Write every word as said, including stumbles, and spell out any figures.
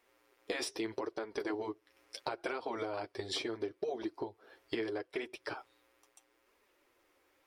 Este importante debut atrajo la atención del público y de la crítica.